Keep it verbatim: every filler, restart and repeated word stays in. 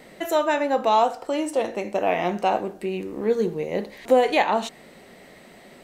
myself having a bath. Please don't think that I am. That would be really weird. But yeah, I'll